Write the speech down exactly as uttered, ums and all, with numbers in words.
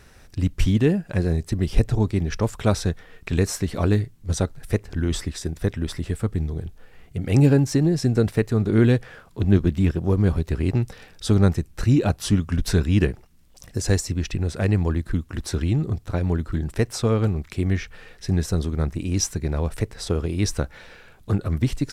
Lipide, also eine ziemlich heterogene Stoffklasse, die letztlich alle, man sagt, fettlöslich sind, fettlösliche Verbindungen. Im engeren Sinne sind dann Fette und Öle, und über die wollen wir heute reden, sogenannte Triacylglyceride. Das heißt, sie bestehen aus einem Molekül Glycerin und drei Molekülen Fettsäuren, und chemisch sind es dann sogenannte Ester, genauer Fettsäureester. Und am wichtigsten